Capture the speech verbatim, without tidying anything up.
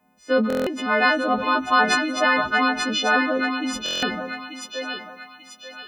सगळी झाडां झोपां पानांच्या पान खुशाल